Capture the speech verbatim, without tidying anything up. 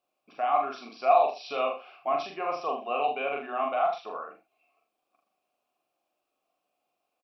founders themselves. So why don't you give us a little bit of your own backstory?